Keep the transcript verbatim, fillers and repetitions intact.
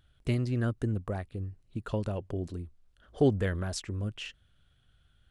Standing up in the bracken, he called out boldly, "Hold there, Master Much."